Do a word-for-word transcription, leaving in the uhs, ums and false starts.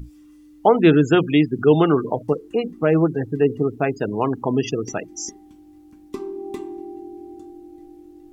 On the reserve list, the government will offer eight private residential sites and one commercial sites.